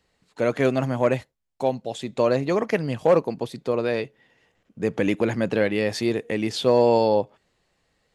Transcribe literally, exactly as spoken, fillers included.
Creo que uno de los mejores compositores, yo creo que el mejor compositor de, de películas, me atrevería a decir. Él hizo